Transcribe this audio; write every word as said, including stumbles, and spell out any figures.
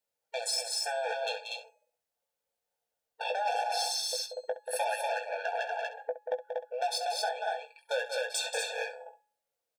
Five nine nine. Must say thirty-two.